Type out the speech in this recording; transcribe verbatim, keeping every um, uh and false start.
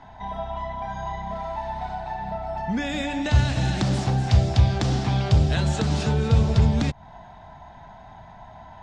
Midnight and such a